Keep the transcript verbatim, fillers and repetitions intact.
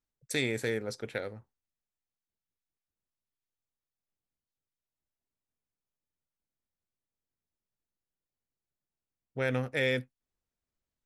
Sí, sí, lo he escuchado. Bueno, eh,